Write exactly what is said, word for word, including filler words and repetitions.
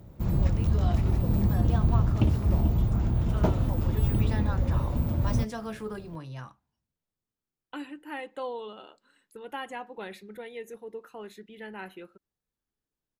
我那个有一门量化课听不懂，嗯，然后我就去 B 站上找，发现教科书都一模一样。哎，太逗了！怎么大家不管什么专业，最后都靠的是 B 站大学和